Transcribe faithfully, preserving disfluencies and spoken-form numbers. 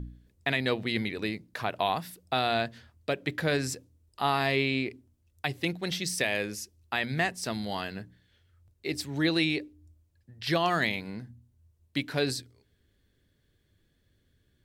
and I know we immediately cut off, uh, but because I I think when she says, I met someone, it's really jarring because